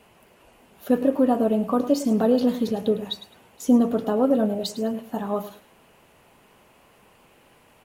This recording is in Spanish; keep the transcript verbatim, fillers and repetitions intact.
Fue procurador en Cortes en varias legislaturas, siendo portavoz de la Universidad de Zaragoza.